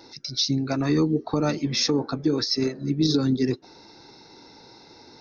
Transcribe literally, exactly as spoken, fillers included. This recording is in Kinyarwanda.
Mfite inshingano yo gukora ibishoboka byose ntibizongere kubaho.